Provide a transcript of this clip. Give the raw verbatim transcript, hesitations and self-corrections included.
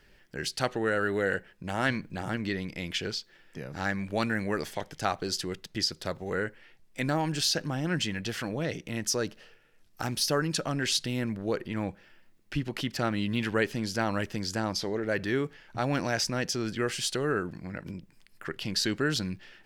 There's Tupperware everywhere. Now I'm now I'm getting anxious. Yeah. I'm wondering where the fuck the top is to a piece of Tupperware. And now I'm just setting my energy in a different way. And it's like, I'm starting to understand what, you know, people keep telling me, you need to write things down, write things down. So what did I do? I went last night to the grocery store or whatever, King Soopers, and